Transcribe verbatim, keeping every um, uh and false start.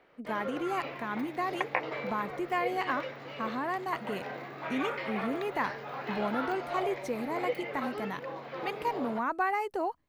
ᱜᱟᱹᱰᱤ ᱨᱮᱭᱟᱜ ᱠᱟᱹᱢᱤ ᱫᱟᱲᱮᱧ ᱵᱟᱹᱲᱛᱤ ᱫᱟᱲᱮᱭᱟᱜᱼᱟ ᱦᱟᱦᱟᱲᱟᱱᱟᱜ ᱜᱮ ᱾ ᱤᱧᱤᱧ ᱩᱭᱦᱟᱹᱨ ᱞᱮᱫᱟ ᱵᱚᱱᱚᱫᱚᱞ ᱠᱷᱟᱹᱞᱤ ᱪᱮᱦᱨᱟ ᱞᱟᱹᱜᱤᱫ ᱛᱟᱦᱮᱸ ᱠᱟᱱᱟ, ᱢᱮᱱᱠᱷᱟᱱ ᱱᱚᱶᱟ ᱵᱟᱰᱟᱭ ᱫᱚ